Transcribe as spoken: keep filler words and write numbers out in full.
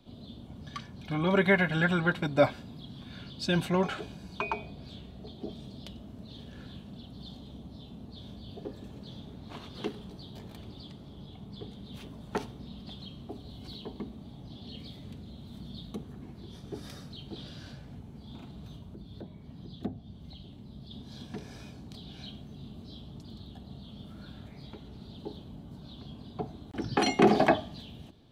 To lubricate it a little bit with the same fluid.